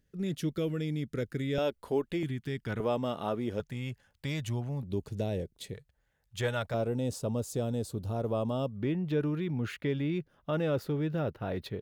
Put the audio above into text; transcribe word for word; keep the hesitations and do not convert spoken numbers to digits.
ની ચૂકવણીની પ્રક્રિયા ખોટી રીતે કરવામાં આવી હતી તે જોવું દુઃખદાયક છે, જેના કારણે સમસ્યાને સુધારવામાં બિનજરૂરી મુશ્કેલી અને અસુવિધા થાય છે.